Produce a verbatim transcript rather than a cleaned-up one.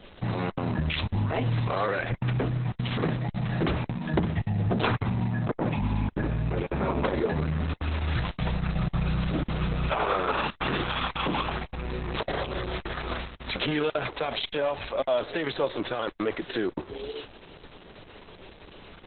Okay? All right. Tequila, top shelf. Uh, save yourself some time. Make it two.